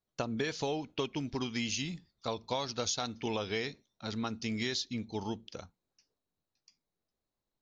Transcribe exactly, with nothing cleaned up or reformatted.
També fou tot un prodigi que el cos de Sant Oleguer es mantingués incorrupte.